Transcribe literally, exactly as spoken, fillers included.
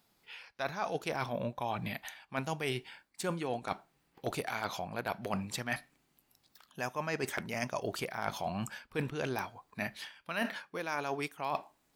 แต่ถ้า โอ เค อาร์ ขององค์กรเนี่ยมันต้องไปเชื่อมโยงกับ โอ เค อาร์ ของระดับบนใช่ไหมแล้วก็ไม่ไปขัดแย้งกับ โอ เค อาร์ ของเพื่อนๆเรานะเพราะนั้นเวลาเราวิเคราะห์